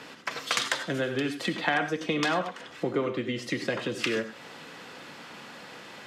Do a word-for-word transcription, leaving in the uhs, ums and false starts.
And then these two tabs that came out will go into these two sections here.